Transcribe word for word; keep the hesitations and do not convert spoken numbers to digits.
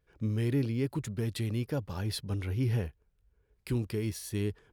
میرے لیے کچھ بے چینی کا باعث بن رہی ہے کیونکہ اس سے